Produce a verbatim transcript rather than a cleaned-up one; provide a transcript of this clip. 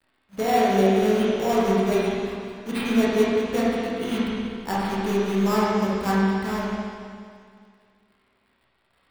There lay nearly all his veggies, which he had been tempted to eat, as he gave me mine from time to time.